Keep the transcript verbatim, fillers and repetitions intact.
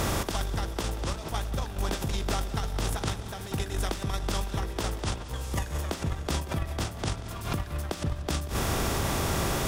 Fat cat, run up and down when them feel black cat. It's a hand and me get this and me magnum black cat.